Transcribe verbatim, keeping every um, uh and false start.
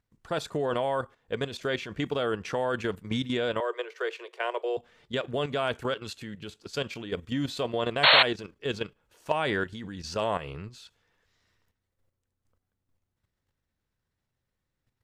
press corps and our administration, people that are in charge of media and our administration accountable, yet one guy threatens to just essentially abuse someone, and that guy isn't isn't fired, he resigns.